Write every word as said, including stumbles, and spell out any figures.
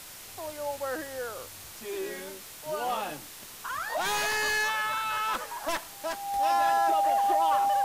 over here. Two, one. Ah! Ah!